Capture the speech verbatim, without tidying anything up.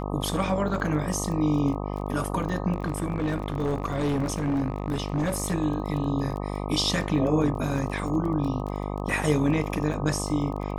وبصراحة برضك انا بحس ان الافكار ديت ممكن في يوم من الايام تبقى واقعية، مثلا مش بنفس ال ال الشكل اللي هو يبقى يتحولوا ل- لحيوانات كده، لا بس